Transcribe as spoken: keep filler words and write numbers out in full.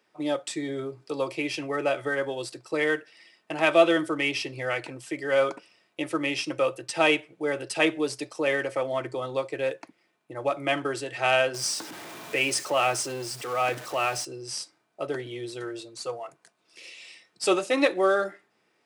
me up to the location where that variable was declared. And I have other information here. I can figure out information about the type, where the type was declared if I want to go and look at it, you know, what members it has, base classes, derived classes, other users, and so on. So the thing that we're